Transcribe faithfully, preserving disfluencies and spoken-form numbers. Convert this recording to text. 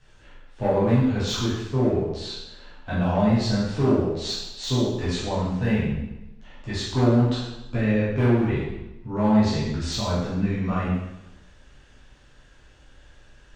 Following her swift thoughts, and eyes and thoughts sought this one thing, this gaunt, bare building rising beside the new main